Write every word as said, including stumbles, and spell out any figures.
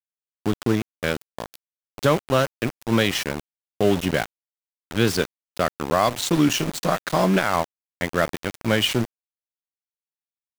quickly as possible. Don't let inflammation hold you back. Visit D R rob solutions dot com now and grab the information